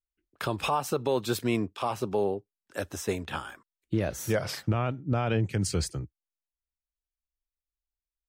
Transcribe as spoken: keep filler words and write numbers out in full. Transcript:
compossible just mean possible at the same time. Yes. Yes. Not not inconsistent.